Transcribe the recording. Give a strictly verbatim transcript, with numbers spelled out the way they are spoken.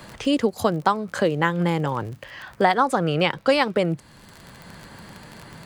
ที่ทุกคนต้องเคยนั่งแน่นอนและนอกจากนี้เนี่ยก็ยังเป็น